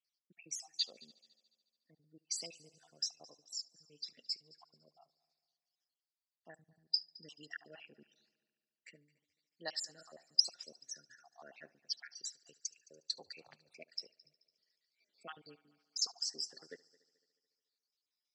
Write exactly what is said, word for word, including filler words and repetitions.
resettling and re-staying in households and reconnecting with one another. And maybe that way we can lessen our own suffering somehow by having this practice of being together, talking and reflecting, finding sources that are